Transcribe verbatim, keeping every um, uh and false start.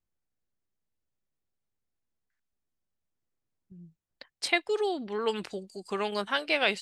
음. 책으로 물론 보고 그런 건 한계가 있을